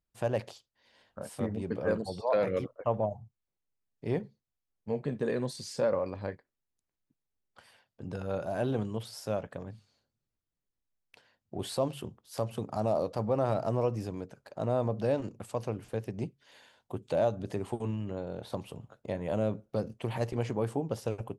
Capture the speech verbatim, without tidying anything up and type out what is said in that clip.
فلكي. أكيد ممكن فبيبقى تلاقي نص الموضوع السعر ولا اكيد حاجة. طبعا. ايه؟ ممكن تلاقي نص السعر ولا حاجة. ده اقل من نص السعر كمان. والسامسونج سامسونج انا طب انا انا راضي ذمتك، انا مبدئيا الفتره اللي فاتت دي كنت قاعد بتليفون آه، سامسونج. يعني انا ب- طول حياتي ماشي بايفون، بس انا كنت